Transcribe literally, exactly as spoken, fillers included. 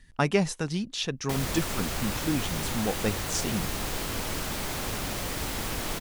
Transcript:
I guess that each had drawn different conclusions from what they had seen.